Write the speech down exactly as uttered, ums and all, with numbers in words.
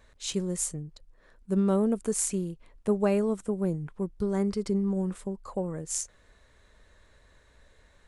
She listened. The moan of the sea, the wail of the wind were blended in mournful chorus.